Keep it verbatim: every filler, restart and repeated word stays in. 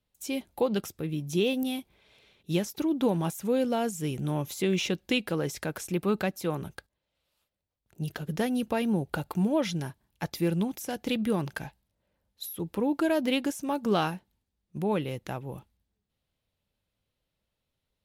кодекс поведения. Я с трудом освоила азы, но все еще тыкалась, как слепой котенок. Никогда не пойму, как можно отвернуться от ребенка. Супруга Родриго смогла. Более того.